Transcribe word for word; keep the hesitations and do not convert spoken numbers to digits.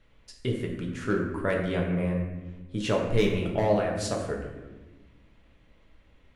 "If it be true," cried the young man, "he shall pay me all I have suffered."